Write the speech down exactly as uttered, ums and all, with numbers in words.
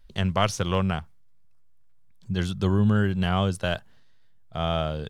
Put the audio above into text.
and Barcelona. There's the rumor now is that uh,